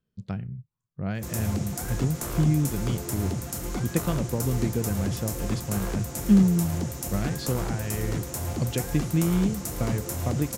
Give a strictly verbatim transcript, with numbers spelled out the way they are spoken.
time, right? And I don't feel the need to to take on a problem bigger than myself at this point in time, mm. right? So I objectively, by public